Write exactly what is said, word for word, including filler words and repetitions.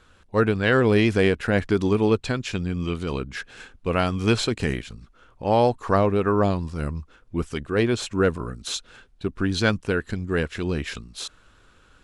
Ordinarily they attracted little attention in the village, but on this occasion all crowded around them with the greatest reverence to present their congratulations.